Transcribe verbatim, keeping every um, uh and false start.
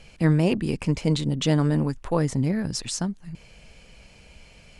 There may be a contingent of gentlemen with poisoned arrows or something.